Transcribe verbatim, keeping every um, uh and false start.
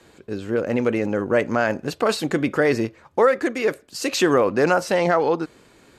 is real, anybody in their right mind. This person could be crazy, or it could be a six-year-old. They're not saying how old it is.